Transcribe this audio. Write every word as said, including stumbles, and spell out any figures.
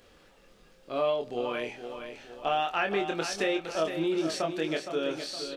Oh boy. Uh, I made the mistake of needing something at the